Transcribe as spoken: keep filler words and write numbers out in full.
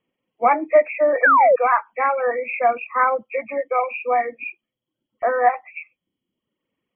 One picture in the ga- gallery shows how didgeridoo slaves erect